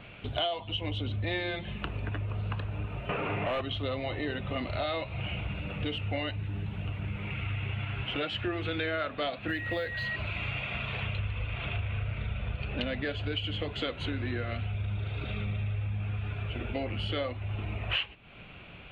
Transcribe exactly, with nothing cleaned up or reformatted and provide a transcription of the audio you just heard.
out. This one says in. Obviously I want air to come out at this point. So that screws in there at about three clicks. And I guess this just hooks up to the uh, to the bolt itself.